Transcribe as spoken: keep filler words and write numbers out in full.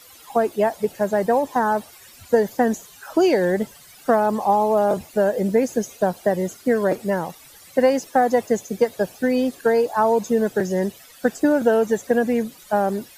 quite yet because I don't have the fence cleared from all of the invasive stuff that is here right now. Today's project is to get the three gray owl junipers in. For two of those, it's going to be um,